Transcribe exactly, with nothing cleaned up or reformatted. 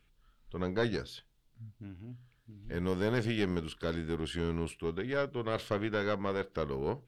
τον αγκάγιασε. Mm-hmm. Mm-hmm. Ενώ δεν έφυγε με τους καλύτερους Ιωνούς τότε για τον ΑΒΓΔ λόγο.